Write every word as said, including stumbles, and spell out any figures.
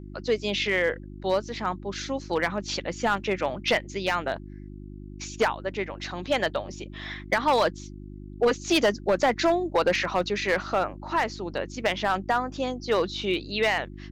最近是脖子上不舒服，然后起了像这种疹子一样的小的这种成片的东西。然后我我记得我在中国的时候就是很快速的，基本上当天就去医院